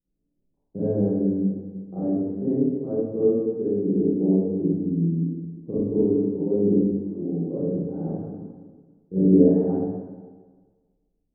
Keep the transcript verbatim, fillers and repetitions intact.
And I think my first thing is going to be some sort of graded tool, like an axe, maybe a hack